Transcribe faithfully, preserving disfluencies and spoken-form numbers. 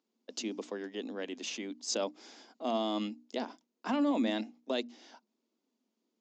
too before you're getting ready to shoot. So, um, yeah, I don't know, man. Like,